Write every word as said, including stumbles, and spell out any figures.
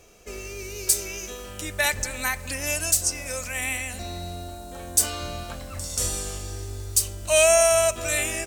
Keep acting like little children. Oh, please.